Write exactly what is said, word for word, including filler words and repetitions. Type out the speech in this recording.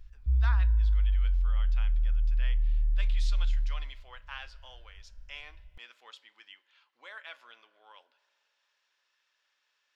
that is going to do it for our time together today. Thank you so much for joining me for it, as always, and may the Force be with you wherever in the world